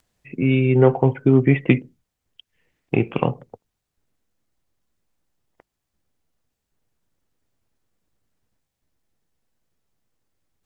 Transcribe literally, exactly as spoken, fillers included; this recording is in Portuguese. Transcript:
e não conseguiu vestir. E pronto.